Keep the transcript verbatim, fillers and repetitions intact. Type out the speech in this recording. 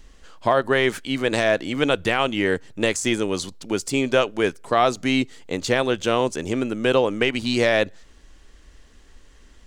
Hargrave even had even a down year next season, was was teamed up with Crosby and Chandler Jones and him in the middle, and maybe he had